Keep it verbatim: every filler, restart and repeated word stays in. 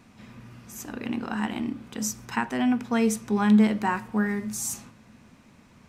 So we're gonna go ahead and just pat that into place, blend it backwards.